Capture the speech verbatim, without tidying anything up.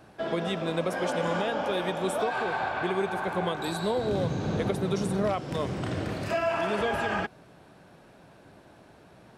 Подібний небезпечний момент від Востоку біля ворітівка команди. І знову якось не дуже зграбно. І не зовсім...